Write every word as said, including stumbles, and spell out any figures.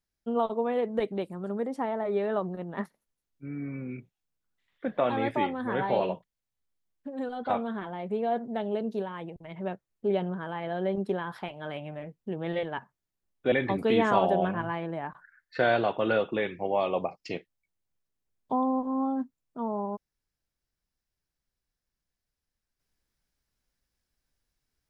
เราก็ไม่ได้เด็กๆอะมันไม่ได้ใช้อะไรเยอะหรอกเงินนะอืมเป็นตอนนี้สิอ่ะแล้วตอนมมันหาลัย ไม่พอหรอก แล้วตอนครับ มหาลัยพี่ก็ยังเล่นกีฬาอยู่ไหมถ้าแบบเรียนมหาลัยแล้วเล่นกีฬาแข่งอะไรเงี้ยไหมหรือไม่เล่นละเคยเล่นถึงปีเอาก็ยาสองวจนมหาลัยเลยอะใช่เราก็เลิกเล่นเพราะว่าเราบาดเจ็บอ๋ออ๋อ